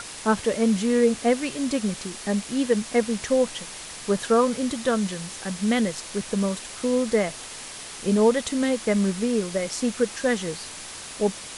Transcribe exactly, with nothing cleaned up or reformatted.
after enduring every indignity and even every torture, were thrown into dungeons and menaced with the most cruel death, in order to make them reveal their secret treasures, or